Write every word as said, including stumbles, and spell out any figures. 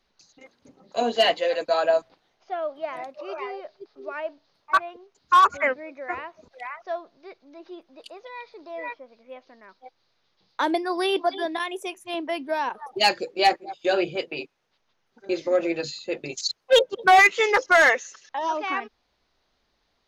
What was that, Joe Delgado? So, yeah, the three D vibe thing with three giraffes. So, the, the, the, the, is there actually damage physics, yes or no? I'm in the lead with the ninety-six game big draft. Yeah, yeah, Joey hit me. He's Georgie just hit me. Merge in the first. Okay. okay.